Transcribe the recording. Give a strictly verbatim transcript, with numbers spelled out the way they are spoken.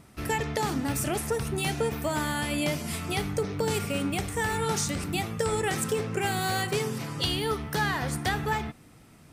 Картона взрослых не бывает, нет тупых и нет хороших, нет дурацких правил, и у каждого